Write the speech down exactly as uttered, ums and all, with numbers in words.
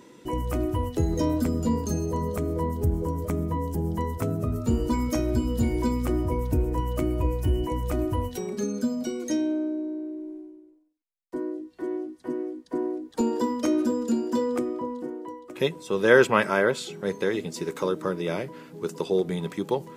Okay, so there's my iris right there. You can see the colored part of the eye with the hole being the pupil.